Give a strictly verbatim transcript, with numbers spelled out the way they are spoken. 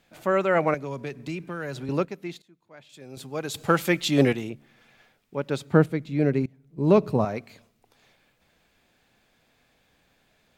Further, I want to go a bit deeper as we look at these two questions. What is perfect unity? What does perfect unity look like?